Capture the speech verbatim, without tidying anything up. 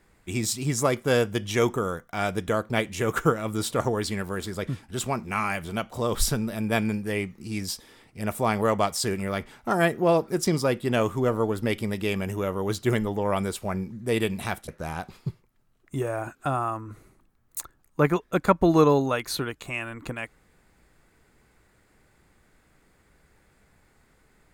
He's he's like the the Joker, uh, the Dark Knight Joker of the Star Wars universe. He's like, I just want knives and up close, and and then they he's in a flying robot suit, and you're like, all right, well, it seems like, you know, whoever was making the game and whoever was doing the lore on this one, they didn't have to get that. Yeah, um, like a, a couple little like sort of canon connect.